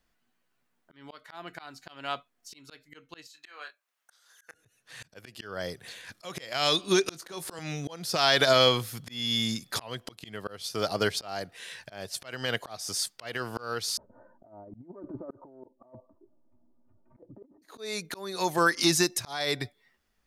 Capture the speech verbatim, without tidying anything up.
I mean, what Comic-Con's coming up? Seems like a good place to do it. I think you're right. Okay, uh, let's go from one side of the comic book universe to the other side. Uh, Spider-Man Across the Spider-Verse. Uh, you wrote this article up basically going over, is it tied